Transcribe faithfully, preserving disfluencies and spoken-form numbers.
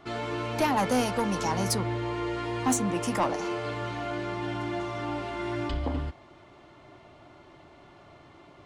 店内底有物件咧煮，我先袂去过来。